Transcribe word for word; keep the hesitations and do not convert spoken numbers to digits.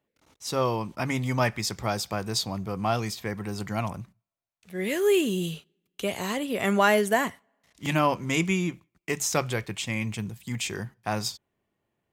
So, I mean, you might be surprised by this one, but my least favorite is adrenaline. Really? Get out of here. And why is that? You know, maybe it's subject to change in the future as